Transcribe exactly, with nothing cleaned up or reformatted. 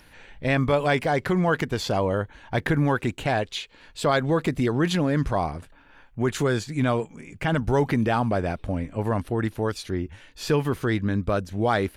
And but like I couldn't work at the Cellar, I couldn't work at Catch, so I'd work at the original Improv, which was, you know, kind of broken down by that point over on forty-fourth Street. Silver Friedman, Bud's wife,